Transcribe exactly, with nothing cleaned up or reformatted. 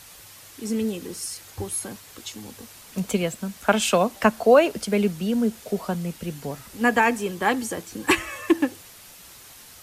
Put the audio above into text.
изменились вкусы почему-то. Интересно. Хорошо. Какой у тебя любимый кухонный прибор? Надо один, да, обязательно?